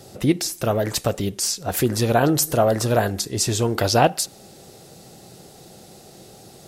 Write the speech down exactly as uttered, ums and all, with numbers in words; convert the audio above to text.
petits, treballs petits. A fills grans, treballs grans. I si són casats,